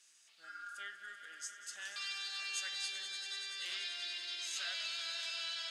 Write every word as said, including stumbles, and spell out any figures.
And then the third group is ten, on the second string, eight, seven,